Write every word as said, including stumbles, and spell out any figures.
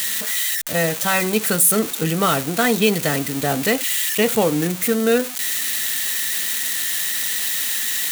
e, Tyre Nicholas'ın ölümü ardından yeniden gündemde. Reform mümkün mü?